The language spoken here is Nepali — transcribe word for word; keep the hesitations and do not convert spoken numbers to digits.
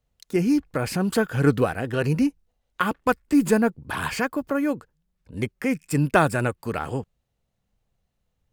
केही प्रशंसकहरूद्वारा गरिने आपत्तिजनक भाषाको प्रयोग निकै चिन्ताजनक कुरा हो।